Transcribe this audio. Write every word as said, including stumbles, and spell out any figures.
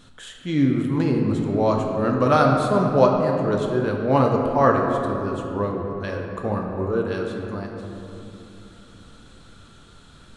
Excuse me, Mister Washburn, but I'm somewhat interested in one of the parties to this row, added Cornwood as he glanced